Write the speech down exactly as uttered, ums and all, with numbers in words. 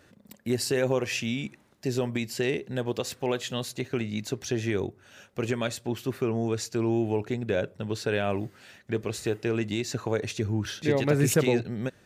jestli je horší ty zombíci nebo ta společnost těch lidí, co přežijou. Protože máš spoustu filmů ve stylu Walking Dead nebo seriálů, kde prostě ty lidi se chovají ještě hůř. Jo, že tě mezi sebou. Chtějí,